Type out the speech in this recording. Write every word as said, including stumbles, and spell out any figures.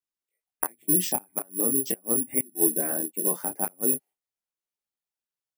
اکنون شهروندان جهان پی برده‌اند که با خطرهای